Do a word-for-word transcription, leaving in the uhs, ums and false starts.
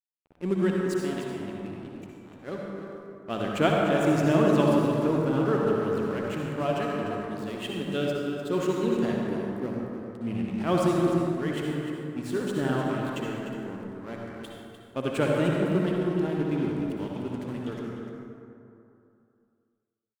Immigrant Hispanic community. Father Chuck, as he's known, is also the co-founder of the Resurrection Project, an organization that does social impact work from community housing to immigration. He serves now as church board of directors. Father Chuck, thank you for making the time to be with us. Welcome to the twenty-third.